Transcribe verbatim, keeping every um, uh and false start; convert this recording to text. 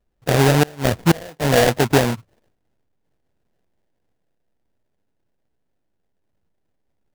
Está hablando demasiado con la edad que tiene.